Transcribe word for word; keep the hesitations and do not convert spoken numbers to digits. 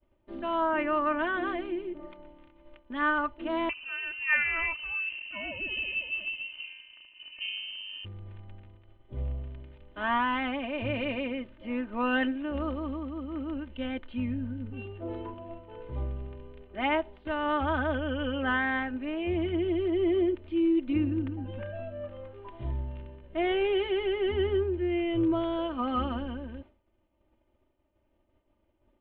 Saw your eyes, now can I took one look at you. That's all I meant to do. And then my heart